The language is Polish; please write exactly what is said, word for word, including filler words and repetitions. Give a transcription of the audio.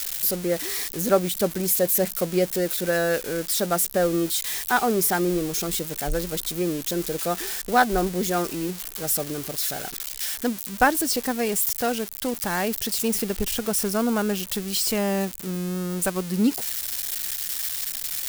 sobie zrobić top listę cech kobiety, które y, trzeba spełnić, a oni sami nie muszą się wykazać właściwie niczym, tylko ładną buzią i zasobnym portfelem. No, bardzo ciekawe jest to, że tutaj, w przeciwieństwie do pierwszego sezonu, mamy rzeczywiście mm, zawodników,